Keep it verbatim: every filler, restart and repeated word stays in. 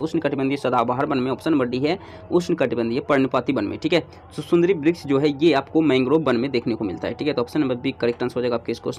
उष्णकटिबंधीय सदाबहार वन में ऑप्शन नंबर डी है उष्णकटिबंधीय पर्णपाती वन में। ठीक है, तो सुंदरी वृक्ष जो है ये आपको मैंग्रोव वन में देखने को मिलता है। ठीक है, तो option number B correct answer हो जाएगा आपके इस क्वेश्चन